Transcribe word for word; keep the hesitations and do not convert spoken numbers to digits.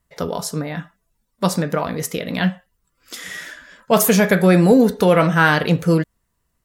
och vad som är, vad som är bra investeringar. Och att försöka gå emot då de här impulserna